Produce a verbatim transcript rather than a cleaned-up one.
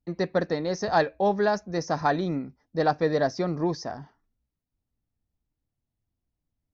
Pertenece al Óblast de Sajalín de la Federación Rusa.